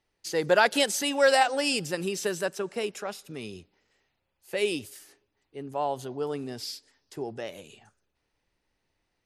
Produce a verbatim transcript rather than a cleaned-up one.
say, but I can't see where that leads. And he says, that's okay, trust me. Faith involves a willingness to obey.